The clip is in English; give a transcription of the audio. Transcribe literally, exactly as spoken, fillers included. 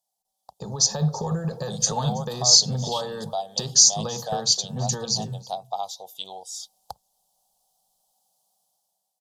It was headquartered at Joint Base McGuire-Dix Lakehurst, New Jersey. On fossil fuels.